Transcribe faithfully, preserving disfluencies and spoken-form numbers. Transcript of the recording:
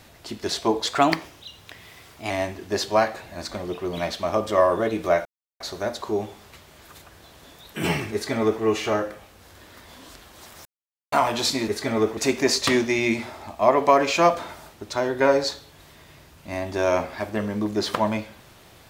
Keep the spokes chrome. And this black, and it's going to look really nice. My hubs are already black, so that's cool. It's going to look real sharp. Now I just need, it's going to look, take this to the auto body shop, the tire guys, and uh, have them remove this for me.